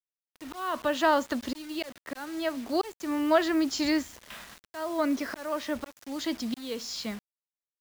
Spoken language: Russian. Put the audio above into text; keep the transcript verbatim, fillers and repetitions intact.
Два, пожалуйста, привет ко мне в гости. Мы можем и через колонки хорошие послушать вещи.